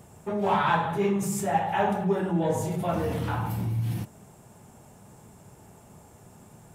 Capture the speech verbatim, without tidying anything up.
اوعى تنسى اول وظيفه للحمل.